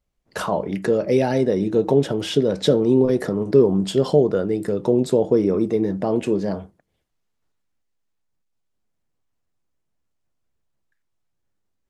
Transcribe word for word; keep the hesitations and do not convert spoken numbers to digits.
考一个 A I 的一个工程师的证，因为可能对我们之后的那个工作会有一点点帮助，这样。